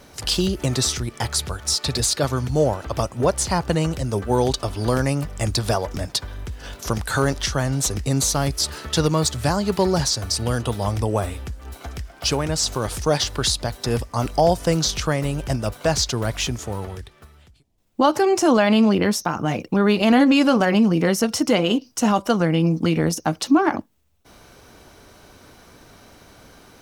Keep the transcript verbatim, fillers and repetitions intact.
Key industry experts to discover more about what's happening in the world of learning and development, from current trends and insights to the most valuable lessons learned along the way. Join us for a fresh perspective on all things training and the best direction forward. Welcome to Learning Leader Spotlight, where we interview the learning leaders of today to help the learning leaders of tomorrow.